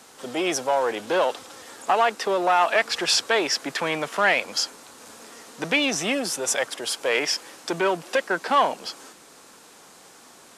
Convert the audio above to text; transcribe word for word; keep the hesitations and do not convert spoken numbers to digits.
the bees have already built, I like to allow extra space between the frames. The bees use this extra space to build thicker combs.